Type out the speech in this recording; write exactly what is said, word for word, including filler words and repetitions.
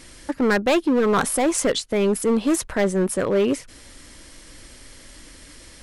How come I beg you will not say such things, in his presence at least?